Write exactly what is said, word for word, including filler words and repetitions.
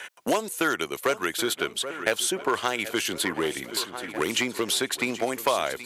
One-third of the Frederick systems have super high efficiency ratings, ranging from sixteen point five